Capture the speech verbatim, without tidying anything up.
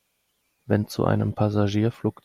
Wenn zu einem Passagierflugzeug